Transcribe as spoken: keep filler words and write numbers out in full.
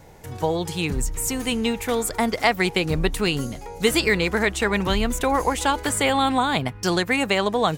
Bold hues, soothing neutrals, and everything in between. Visit your neighborhood Sherwin-Williams store or shop the sale online. Delivery available on